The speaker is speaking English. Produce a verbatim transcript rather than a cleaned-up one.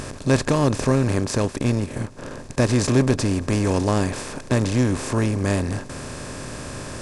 Let God throne himself in you, that his liberty be your life, and you free men.